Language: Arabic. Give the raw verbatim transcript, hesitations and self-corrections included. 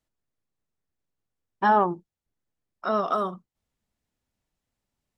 اه. اه اه.